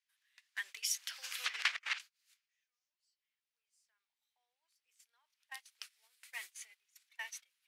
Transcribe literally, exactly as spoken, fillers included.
And this totally with some holes. It's not plastic. One friend said it's plastic.